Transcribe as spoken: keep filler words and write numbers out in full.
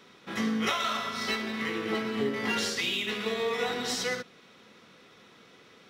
Lost, seen it go around the circle.